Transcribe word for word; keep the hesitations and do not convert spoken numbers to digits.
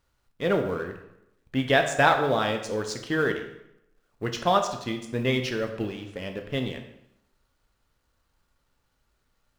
In a word, begets that reliance or security, which constitutes the nature of belief and opinion.